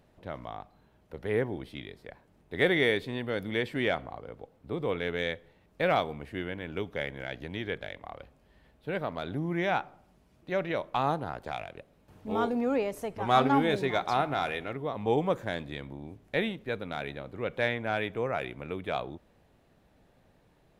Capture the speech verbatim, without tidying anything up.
Tama, the baby she is ya. The get a singing by Dulesia Mabel, Dodo Leve, Era, Monsieur, and look in a needed time of it. So they come a Luria, Dio Anna Jarabia. Malumuria Sega, Malumuria Sega Anna, and not go a Moma Kanjambu, any Piatanari down through a tiny Dorari, Malujau.